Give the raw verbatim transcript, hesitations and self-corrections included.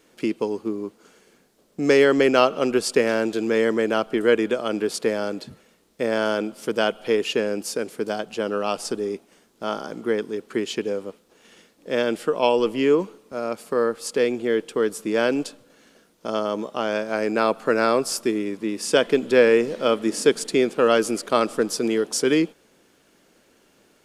people who may or may not understand and may or may not be ready to understand. And for that patience and for that generosity, uh, I'm greatly appreciative. And for all of you, uh, for staying here towards the end, um, I, I now pronounce the, the second day of the sixteenth Horizons Conference in New York City